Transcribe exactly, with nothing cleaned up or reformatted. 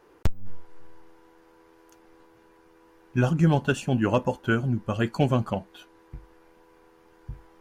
L'argumentation du rapporteur nous paraît convaincante.